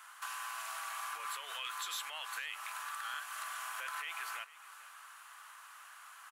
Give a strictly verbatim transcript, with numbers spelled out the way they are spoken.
Well, it's, oh, it's a small tank. Huh? That tank is not...